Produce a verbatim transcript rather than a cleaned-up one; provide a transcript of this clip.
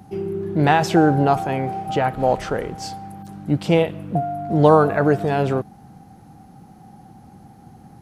Master of nothing, jack of all trades. You can't learn everything that is required.